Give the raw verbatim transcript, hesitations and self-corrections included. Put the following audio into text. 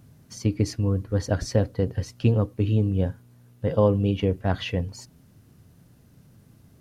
Sigismund was accepted as king of Bohemia by all major factions.